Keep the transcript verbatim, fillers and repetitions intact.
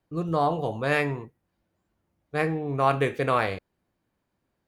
รุ่นน้องผมแม่ง แม่งนอนดึกไปหน่อย